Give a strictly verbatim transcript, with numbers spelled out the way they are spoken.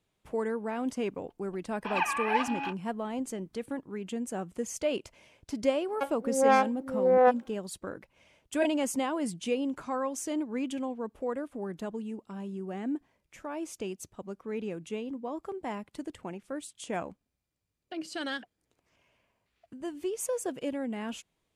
Porter Roundtable, where we talk about stories making headlines in different regions of the state. Today, we're focusing on Macomb and Galesburg. Joining us now is Jane Carlson, regional reporter for W I U M, Tri-States Public Radio. Jane, welcome back to the twenty-first show. Thanks, Jenna. The visas of international